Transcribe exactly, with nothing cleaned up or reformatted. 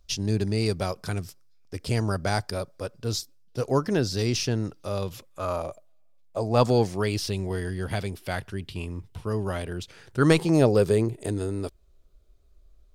new to me about kind of the camera backup, but does the organization of uh, a level of racing where you're having factory team pro riders, they're making a living, and then the